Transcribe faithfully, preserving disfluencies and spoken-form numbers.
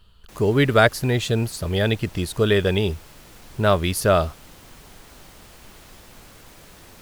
Covid vaccination సమయానికి తీస్కోలేదని నా visa